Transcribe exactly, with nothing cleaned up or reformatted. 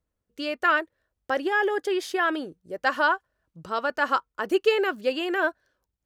इत्येतान् पर्यालोचयिष्यामि, यतः भवतः अधिकेन व्ययेन